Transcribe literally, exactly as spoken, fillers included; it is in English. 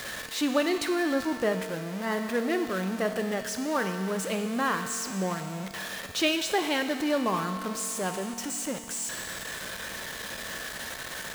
She went into her little bedroom, and remembering that the next morning was a Mass morning, changed the hand of the alarm from seven to six.